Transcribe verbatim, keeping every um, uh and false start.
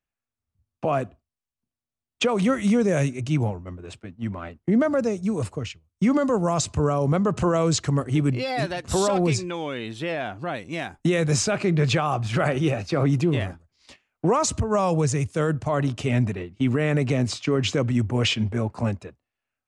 But Joe, you're you're the you won't remember this, but you might remember that you of course you will. You remember Ross Perot? Remember Perot's commercial? He would yeah that Perot sucking was, noise yeah right yeah yeah the sucking the jobs right yeah Joe you do yeah. remember. Ross Perot was a third party candidate. He ran against George W. Bush and Bill Clinton.